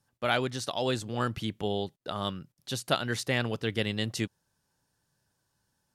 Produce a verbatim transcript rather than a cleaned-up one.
but I would just always warn people um, just to understand what they're getting into.